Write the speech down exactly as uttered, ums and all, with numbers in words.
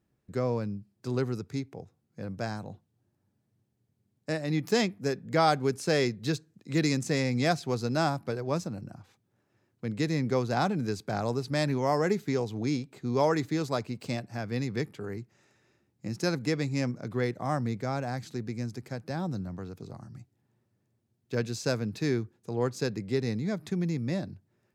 go and deliver the people in a battle. And you'd think that God would say, just Gideon saying yes was enough, but it wasn't enough. When Gideon goes out into this battle, this man who already feels weak, who already feels like he can't have any victory, instead of giving him a great army, God actually begins to cut down the numbers of his army. Judges seven two, the Lord said to Gideon, you have too many men.